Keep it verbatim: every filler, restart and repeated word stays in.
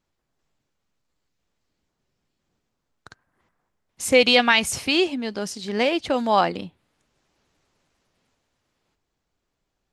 Seria mais firme o doce de leite ou mole?